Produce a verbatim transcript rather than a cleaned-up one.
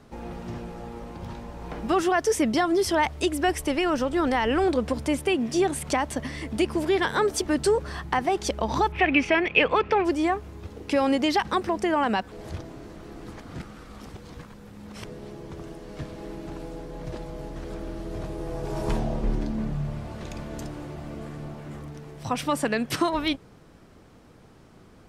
Bonjour à tous et bienvenue sur la Xbox T V. Aujourd'hui on est à Londres pour tester Gears quatre, découvrir un petit peu tout avec Rob Ferguson, et autant vous dire qu'on est déjà implanté dans la map. Franchement ça donne pas envie.